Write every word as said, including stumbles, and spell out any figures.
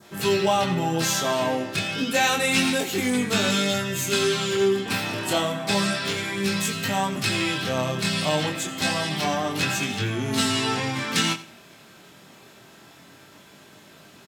For one more soul down in the human zoo. Don't want you to come here though, I want to come home to you.